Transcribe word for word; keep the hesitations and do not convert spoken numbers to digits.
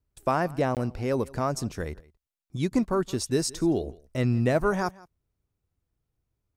five gallon pail of concentrate. You can purchase this tool and never have